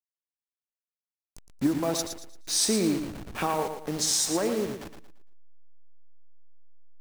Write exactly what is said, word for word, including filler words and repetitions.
You must see how enslaved